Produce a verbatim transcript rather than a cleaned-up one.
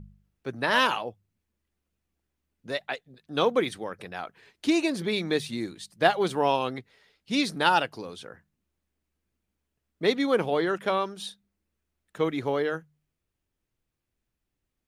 But now, they, I, nobody's working out. Keegan's being misused. That was wrong. He's not a closer. Maybe when Hoyer comes, Cody Hoyer,